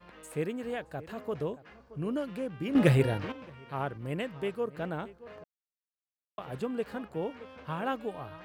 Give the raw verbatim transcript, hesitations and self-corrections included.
ᱥᱮᱨᱮᱧ ᱨᱮᱭᱟᱜ ᱠᱟᱛᱷᱟ ᱠᱚᱫᱚ ᱱᱩᱱᱟᱹᱜ ᱜᱮ ᱵᱤᱱ ᱜᱟᱹᱦᱤᱨᱟᱱ ᱟᱨ ᱢᱮᱱᱮᱫ ᱵᱮᱜᱚᱨ ᱠᱟᱱᱟ, ᱟᱸᱡᱚᱢ ᱞᱮᱠᱷᱟᱱ ᱠᱚ ᱦᱟᱦᱟᱲᱟᱜᱚᱜᱼᱟ ᱾